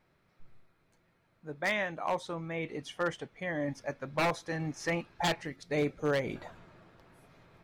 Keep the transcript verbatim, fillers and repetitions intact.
The band also made its first appearance at the Boston Saint Patrick's Day Parade.